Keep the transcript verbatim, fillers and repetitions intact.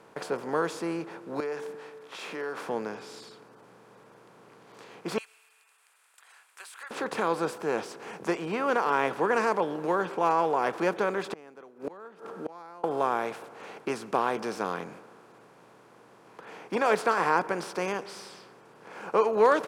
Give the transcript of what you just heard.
acts of mercy with cheerfulness. You see, the scripture tells us this, that you and I, if we're going to have a worthwhile life, we have to understand that a worthwhile life is by design. You know, it's not happenstance. A worthwhile